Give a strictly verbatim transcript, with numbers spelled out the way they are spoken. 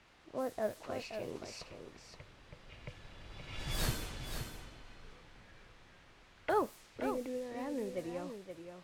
What other questions? What other questions? Oh, we're oh, gonna do another admin video. video.